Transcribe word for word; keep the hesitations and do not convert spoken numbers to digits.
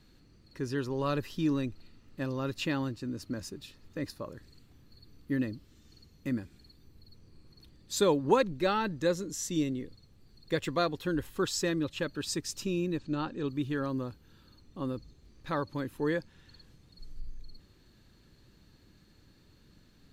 because there's a lot of healing and a lot of challenge in this message. Thanks, Father. Your name. Amen. So, what God doesn't see in you. Got your Bible turned to First Samuel chapter sixteen. If not, it'll be here on the on the PowerPoint for you.